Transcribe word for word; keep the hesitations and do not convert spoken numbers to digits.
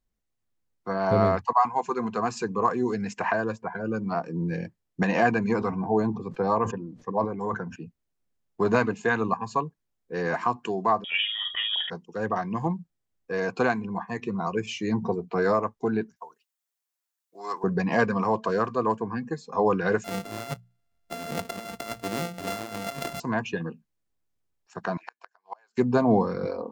تمام. فطبعا هو فضل متمسك برأيه ان استحالة استحالة ان إن بني آدم يقدر ان هو ينقذ الطيارة في ال- في الوضع اللي هو كان فيه. وده بالفعل اللي حصل. آه، حطوا بعض كانت غايبة عنهم. آه، طلع ان المحاكي ما عرفش ينقذ الطيارة بكل الأحوال، و- والبني آدم اللي هو الطيار ده اللي هو توم هانكس هو اللي عرف ينقذ، بس ما عرفش يعملها. فكان حتة كان مميز جدا و...